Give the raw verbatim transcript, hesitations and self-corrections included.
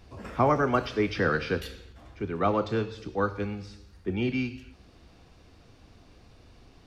however much they cherish it, to their relatives, to orphans, the needy,